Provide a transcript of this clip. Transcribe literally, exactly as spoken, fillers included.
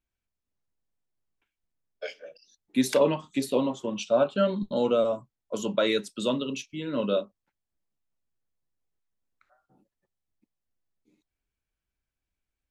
Gehst du auch noch, gehst du auch noch so ins Stadion oder also bei jetzt besonderen Spielen oder?